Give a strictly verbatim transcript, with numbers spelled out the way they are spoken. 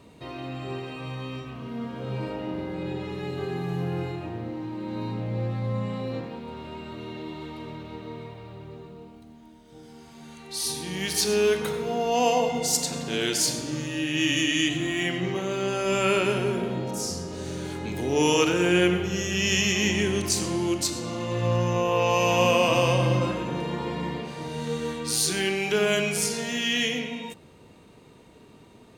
Süße Kost des Himmels wurde mir zuteil. Sünden sind